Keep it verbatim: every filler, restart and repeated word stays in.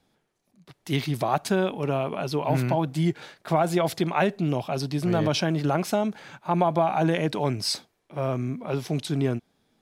Derivate oder also Aufbau, mhm. die quasi auf dem alten noch, also die sind okay. dann wahrscheinlich langsam, haben aber alle Add-ons, ähm, also funktionieren.